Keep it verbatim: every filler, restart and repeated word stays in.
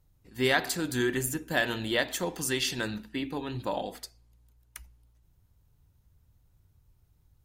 The actual duties depend on the actual position and the people involved.